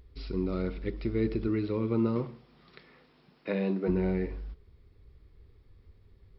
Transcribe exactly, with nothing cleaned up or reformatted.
And I have activated the resolver now, and when I